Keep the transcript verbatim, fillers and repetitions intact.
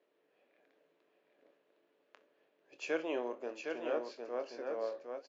вечерний ургант, тринадцать двадцать два.